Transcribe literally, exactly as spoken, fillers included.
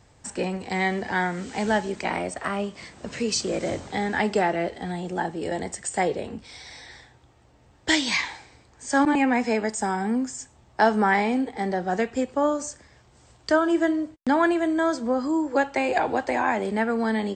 And um, I love you guys. I appreciate it, and I get it, and I love you, and it's exciting. But yeah, so many of my favorite songs of mine and of other people's don't even, no one even knows who, what they are, what they are. They never won any